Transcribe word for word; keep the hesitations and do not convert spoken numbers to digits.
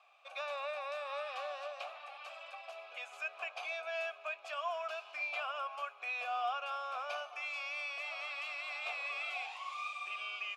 इज्जत किवें बचाउण दियां मुटियारां दी